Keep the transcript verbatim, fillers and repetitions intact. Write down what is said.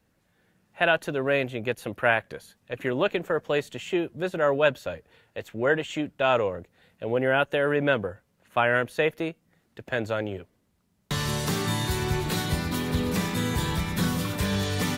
Head out to the range and get some practice. If you're looking for a place to shoot, visit our website. It's where to shoot dot org. And when you're out there, remember, firearm safety depends on you.